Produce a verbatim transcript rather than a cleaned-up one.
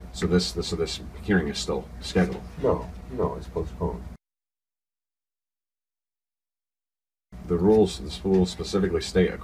So this, this, so this hearing is still scheduled? No, no, it's postponed. The rules, the rules specifically state,